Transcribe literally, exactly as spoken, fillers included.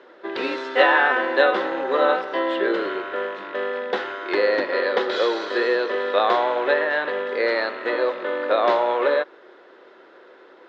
East I know what's the truth. Yeah, roses are falling, I can't help but calling.